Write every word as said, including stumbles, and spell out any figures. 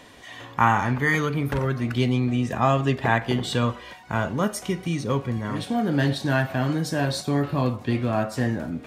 Uh, I'm very looking forward to getting these out of the package, so uh, let's get these open now. I just wanted to mention that I found this at a store called Big Lots, and um,